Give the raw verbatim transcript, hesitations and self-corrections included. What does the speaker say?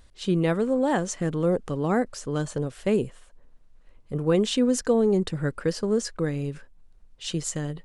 She nevertheless had learnt the lark's lesson of faith, and when she was going into her chrysalis grave, she said,